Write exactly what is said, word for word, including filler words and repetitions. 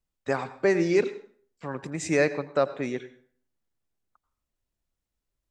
Te va a pedir, pero no tienes idea de cuánto te va a pedir.